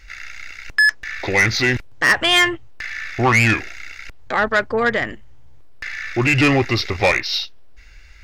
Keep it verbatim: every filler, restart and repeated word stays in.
Clancy? Batman? Who are you? Barbara Gordon. What are you doing with this device?